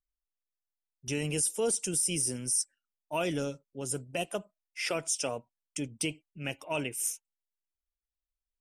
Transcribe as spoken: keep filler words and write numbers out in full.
During his first two seasons, Oyler was a backup shortstop to Dick McAuliffe.